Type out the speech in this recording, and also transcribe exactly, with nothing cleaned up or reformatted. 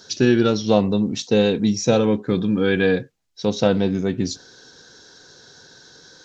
İşte biraz uzandım. İşte bilgisayara bakıyordum. Öyle sosyal medyada geziyorum.